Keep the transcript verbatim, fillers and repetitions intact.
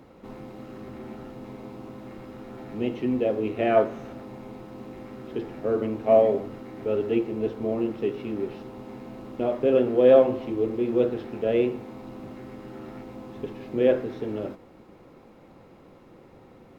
mentioned that we have Sister Herman called Brother Deacon this morning, said she was not feeling well and she wouldn't be with us today. Sister Smith is in the